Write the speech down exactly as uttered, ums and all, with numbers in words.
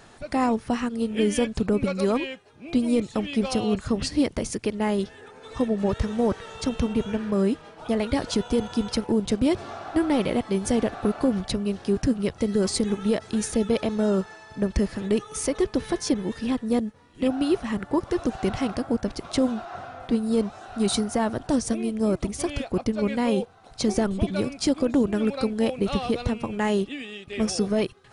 cao và hàng nghìn người dân thủ đô Bình Nhưỡng. Tuy nhiên, ông Kim Jong-un không xuất hiện tại sự kiện này. Hôm mùng một tháng một, trong thông điệp năm mới, nhà lãnh đạo Triều Tiên Kim Jong-un cho biết nước này đã đạt đến giai đoạn cuối cùng trong nghiên cứu thử nghiệm tên lửa xuyên lục địa I C B M, đồng thời khẳng định sẽ tiếp tục phát triển vũ khí hạt nhân nếu Mỹ và Hàn Quốc tiếp tục tiến hành các cuộc tập trận chung. Tuy nhiên, nhiều chuyên gia vẫn tỏ ra nghi ngờ tính xác thực của tuyên bố này, cho rằng Bình Nhưỡng chưa có đủ năng lực công nghệ để thực hiện tham vọng này. Mặc dù vậy,